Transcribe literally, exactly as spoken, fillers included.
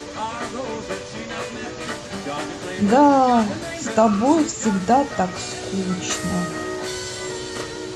Да, с тобой всегда так скучно.